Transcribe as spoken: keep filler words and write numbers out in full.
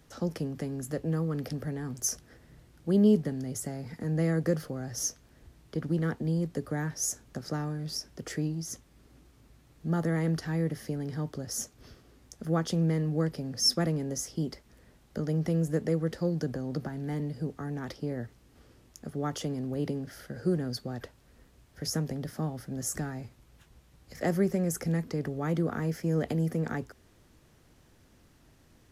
hulking things that no one can pronounce. We need them, they say, and they are good for us. Did we not need the grass, the flowers, the trees? Mother, I am tired of feeling helpless, of watching men working, sweating in this heat, building things that they were told to build by men who are not here, of watching and waiting for who knows what, for something to fall from the sky. If everything is connected, why do I feel anything I